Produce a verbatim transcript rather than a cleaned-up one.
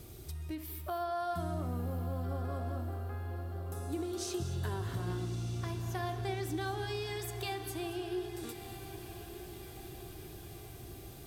Before you mean she? Uh-huh. I thought there's no use getting